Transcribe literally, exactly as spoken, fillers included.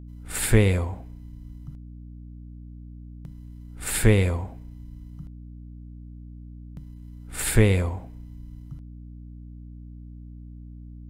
feo, feo, feo,